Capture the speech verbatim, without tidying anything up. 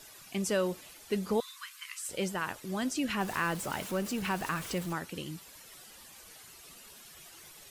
And so the goal with this is that once you have ads live, once you have active marketing,